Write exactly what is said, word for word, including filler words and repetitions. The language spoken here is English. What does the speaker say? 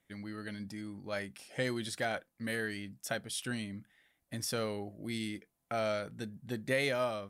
and we were going to do like, hey, we just got married type of stream. And so we, uh, the, the day of,